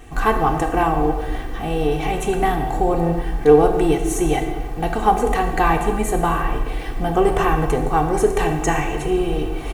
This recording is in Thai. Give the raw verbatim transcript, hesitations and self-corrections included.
คาดหวังจากเราให้ให้ที่นั่งคนหรือว่าเบียดเสียดแล้วก็ความรู้สึกทางกายที่ไม่สบายมันก็เลยพามาถึงความรู้สึกทางใจที่